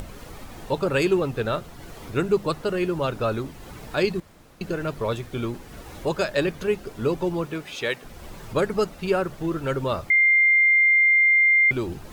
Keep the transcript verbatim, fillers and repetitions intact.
ఒక రైలు వంతెన, రెండు కొత్త రైలు మార్గాలు, ఐదు విద్యుదీకరణ ప్రాజెక్టులు, ఒక ఎలక్ట్రిక్ లోకోమోటివ్ షెడ్, బఢ్ బఖ్తియార్పూర్ నడుమ